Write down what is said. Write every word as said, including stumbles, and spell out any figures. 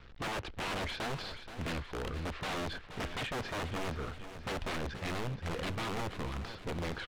In its broader sense, therefore, the phrase efficiency of labor implies any and every influence that makes